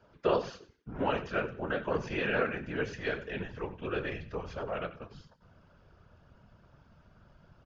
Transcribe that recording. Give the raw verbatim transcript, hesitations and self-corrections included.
dos. Muestran una considerable diversidad en la estructura de estos aparatos.